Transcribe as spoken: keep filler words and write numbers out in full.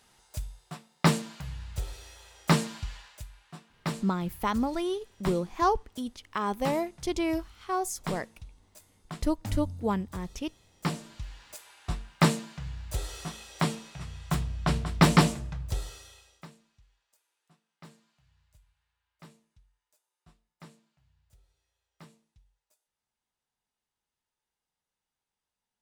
My family will help each other to do housework ทุกๆวันอาทิตย์